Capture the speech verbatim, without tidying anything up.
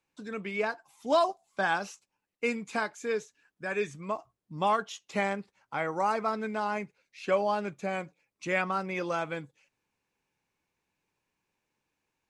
going to be at Float Fest in Texas. That is M- March tenth. I arrive on the ninth, show on the tenth, jam on the eleventh.